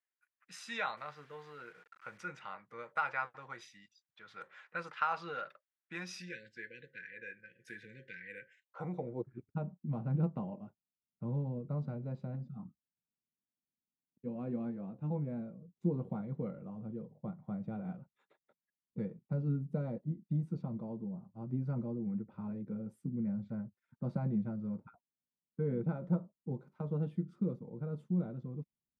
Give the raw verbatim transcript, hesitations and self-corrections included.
吸氧那是都是很正常的，大家都会吸，就是，但是他是边吸氧嘴巴都白的，你知道吗？嘴唇都白的，很恐怖。他马上就要倒了，然后当时还在山上。有啊有啊有啊，他后面坐着缓一会儿，然后他就缓缓下来了。对，他是在一第一次上高中啊，然后第一次上高中我们就爬了一个四姑娘山，到山顶上之后他，对他他我他说他去厕所，我看他出来的时候都